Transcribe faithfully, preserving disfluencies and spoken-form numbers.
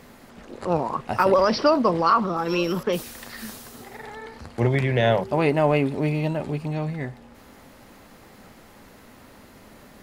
Oh, I well, I still have the lava. I mean, like. What do we do now? Oh wait, no, wait. We can we can go here.